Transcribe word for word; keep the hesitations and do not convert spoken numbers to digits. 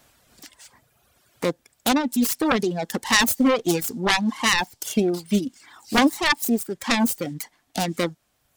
The energy stored in a capacitor is one half Q V. One half is the constant, and the